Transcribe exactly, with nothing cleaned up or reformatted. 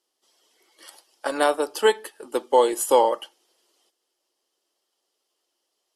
Another trick, the boy thought.